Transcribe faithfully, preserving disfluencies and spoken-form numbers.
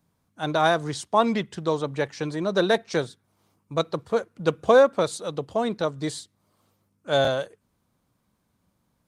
and I have responded to those objections in other lectures. But the, the purpose, uh, the point of this uh,